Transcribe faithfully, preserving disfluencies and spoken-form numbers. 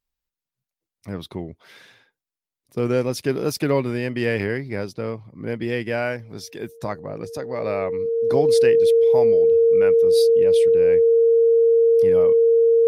That was cool. So then let's get let's get on to the N B A here. You guys know I'm an N B A guy. Let's get let's talk about it. Let's talk about um, Golden State just pummeled Memphis yesterday. You know,